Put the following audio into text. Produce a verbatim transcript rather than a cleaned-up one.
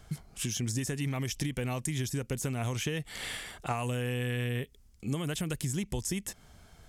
z desať máme štyri penalty, že štyridsať percent najhoršie, ale no, začínam taký zlý pocit,